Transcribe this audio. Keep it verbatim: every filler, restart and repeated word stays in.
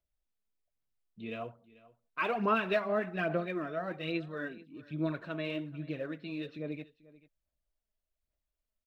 You know, I don't mind. There are now. Don't get me wrong. There are days where if you want to come in, you get everything that you got to get.